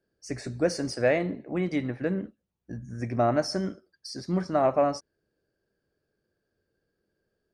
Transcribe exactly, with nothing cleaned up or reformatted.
Seg useggas n sebɛin win i d-yenneflen deg Meɣnasen s tmurt-nneɣ ɣer Fransa.